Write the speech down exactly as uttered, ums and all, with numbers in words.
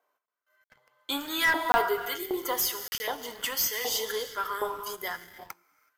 Il n'y a pas de délimitation claire du diocèse géré par un vidame.